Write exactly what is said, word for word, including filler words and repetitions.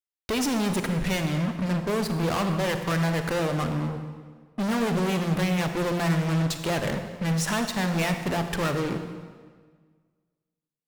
Daisy needs a companion, and the boys will be all the better for another girl among them. You know we believe in bringing up little men and women together, and it is high time we acted up to our belief.